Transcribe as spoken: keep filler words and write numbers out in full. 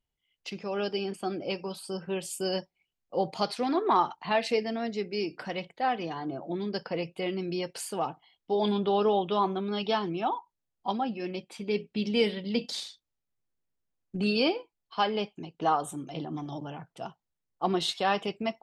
Çünkü orada insanın egosu, hırsı, o patron ama her şeyden önce bir karakter yani. Onun da karakterinin bir yapısı var. Bu onun doğru olduğu anlamına gelmiyor. Ama yönetilebilirlik diye halletmek lazım eleman olarak da. Ama şikayet etmek